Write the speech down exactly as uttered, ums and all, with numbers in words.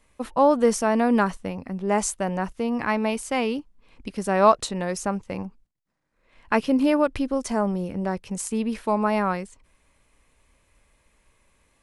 Of all this I know nothing, and less than nothing I may say, because I ought to know something. I can hear what people tell me, and I can see before my eyes.